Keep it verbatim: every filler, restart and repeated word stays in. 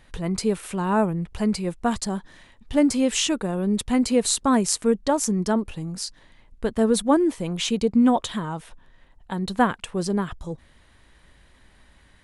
Plenty of flour and plenty of butter, plenty of sugar and plenty of spice for a dozen dumplings, but there was one thing she did not have, and that was an apple.